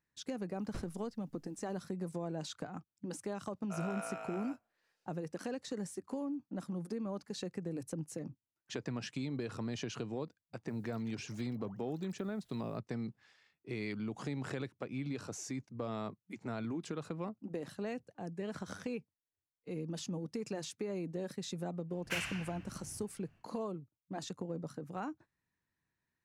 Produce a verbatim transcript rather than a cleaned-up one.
להשקיע, וגם את החברות עם הפוטנציאל הכי גבוה להשקעה. אני מזכירה לך עוד פעם זיהון סיכון, אבל את החלק של הסיכון, אנחנו עובדים מאוד קשה כדי לצמצם. כשאתם משקיעים בחמש, שש חברות, אתם גם יושבים בבורדים שלהם? זאת אומרת, אתם אה, לוקחים חלק פעיל יחסית בהתנהלות של החברה? בהחלט, הדרך הכי אה, משמעותית להשפיע היא דרך ישיבה בבורד, כי אז כמובן אתה חשוף לכל מה שקורה בחברה,